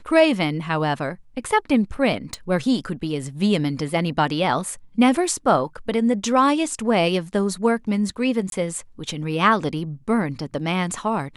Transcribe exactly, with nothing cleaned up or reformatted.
Craven, however, except in print, where he could be as vehement as anybody else, never spoke but in the driest way of those workmen's grievances, which in reality burnt at the man's heart.